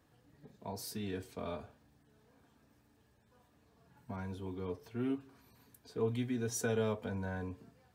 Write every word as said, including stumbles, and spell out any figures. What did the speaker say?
I'll see if uh, mines will go through. So it'll give you the setup, and then